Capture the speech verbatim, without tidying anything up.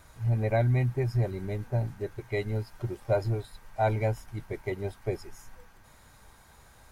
Generalmente se alimentan de pequeños crustáceos, algas y pequeños peces.